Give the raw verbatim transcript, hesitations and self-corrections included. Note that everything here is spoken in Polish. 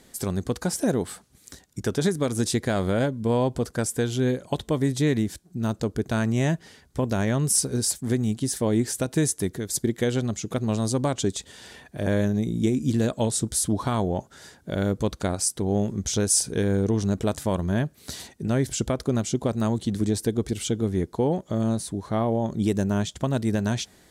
strony podcasterów. I to też jest bardzo ciekawe, bo podcasterzy odpowiedzieli na to pytanie, podając wyniki swoich statystyk. W Spreakerze na przykład można zobaczyć, ile osób słuchało podcastu przez różne platformy. No i w przypadku na przykład nauki dwudziestego pierwszego wieku słuchało jedenaście, ponad jedenaście